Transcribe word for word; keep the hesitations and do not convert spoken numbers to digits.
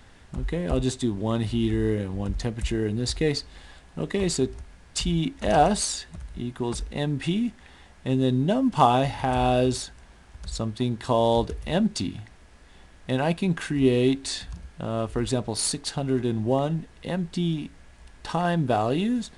Okay, I'll just do one heater and one temperature in this case. Okay, so T S equals M P, and then NumPy has something called empty, and I can create uh, for example six hundred one empty time values,